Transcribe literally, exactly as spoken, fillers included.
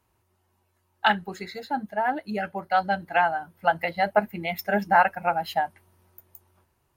En posició central hi ha el portal d'entrada, flanquejat per finestres d'arc rebaixat.